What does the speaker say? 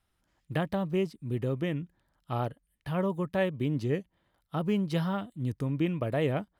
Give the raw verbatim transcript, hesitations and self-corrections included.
ᱰᱟᱴᱟᱵᱮᱡᱽ ᱵᱤᱰᱟᱹᱣ ᱵᱮᱱ ᱟᱨ ᱴᱷᱟᱲ ᱜᱚᱴᱟᱭ ᱵᱤᱱ ᱡᱮ ᱟᱹᱵᱤᱱ ᱡᱟᱦᱟᱸ ᱧᱩᱛᱩᱢ ᱵᱤᱱ ᱵᱟᱰᱟᱭᱟ